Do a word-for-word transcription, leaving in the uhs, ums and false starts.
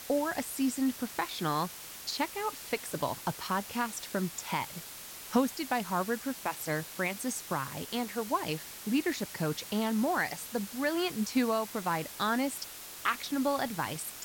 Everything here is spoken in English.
or a seasoned professional, check out Fixable, a podcast from TED. Hosted by Harvard professor Frances Frei and her wife, leadership coach Anne Morris, the brilliant duo provide honest, actionable advice